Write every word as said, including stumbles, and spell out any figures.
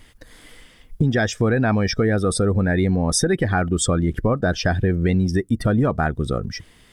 این جشنواره نمایشگاهی از آثار هنری معاصره که هر دو سال یک بار در شهر ونیز ایتالیا برگزار میشه.